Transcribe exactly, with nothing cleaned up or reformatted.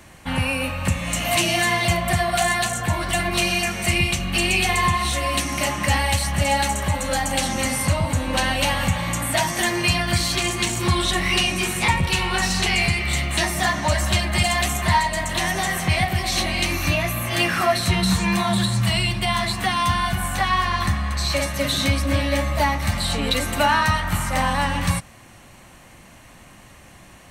В жизни лет так через двадцать.